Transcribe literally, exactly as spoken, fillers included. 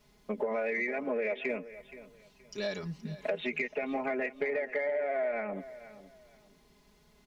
con la debida moderación. Claro. Así que estamos a la espera acá